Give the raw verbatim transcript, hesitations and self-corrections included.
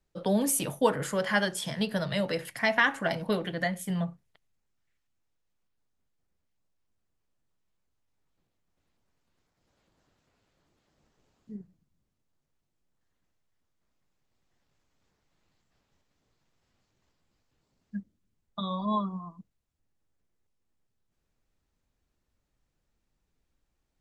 东西，或者说它的潜力可能没有被开发出来，你会有这个担心吗？嗯，哦，